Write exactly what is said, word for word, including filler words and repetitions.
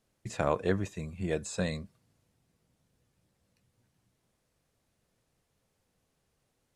detail everything he had seen.